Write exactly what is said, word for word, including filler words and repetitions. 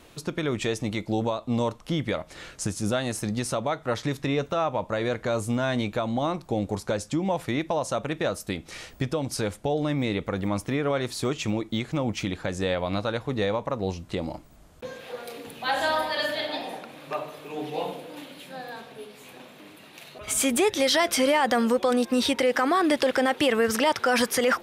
Выступили участники клуба «Нордкипер». Состязания среди собак прошли в три этапа. Проверка знаний команд, конкурс костюмов и полоса препятствий. Питомцы в полной мере продемонстрировали все, чему их научили хозяева. Наталья Худяева продолжит тему. Сидеть, лежать рядом, выполнить нехитрые команды только на первый взгляд кажется легко.